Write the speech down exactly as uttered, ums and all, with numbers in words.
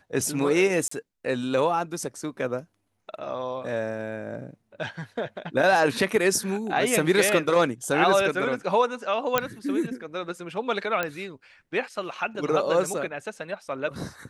اسمه الم... ايه س... اللي هو عنده سكسوكة ده. اه. آه... لا لا، أنا مش فاكر اسمه، بس ايا سمير كان. اسكندراني، سمير اه سمير اسكندراني. الإسك- هو ده، اه هو ده اسمه سمير الاسكندراني، بس مش هم اللي كانوا عايزينه. بيحصل لحد النهارده ان والرقاصة. ممكن اساسا يحصل لبس.